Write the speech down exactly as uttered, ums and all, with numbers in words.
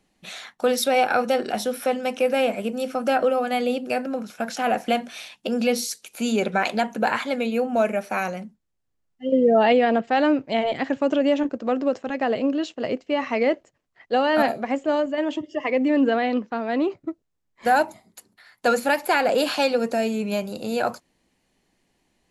كل شويه افضل اشوف فيلم كده يعجبني، فافضل اقول هو انا ليه بجد ما بتفرجش على افلام انجليش كتير، مع انها بتبقى احلى مليون مره فعلا. ايوه ايوه، انا فعلا يعني اخر فتره دي عشان كنت برضو بتفرج على انجلش فلقيت فيها حاجات، لو انا اه بحس لو ازاي أنا ما شفتش الحاجات دي من زمان، فاهماني؟ بالظبط. طب اتفرجتي على ايه حلو؟ طيب يعني ايه اكتر؟